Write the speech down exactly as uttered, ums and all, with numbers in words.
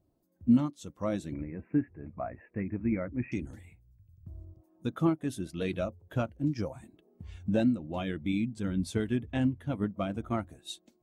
not surprisingly assisted by state-of-the-art machinery. The carcass is laid up, cut, and joined. Then the wire beads are inserted and covered by the carcass.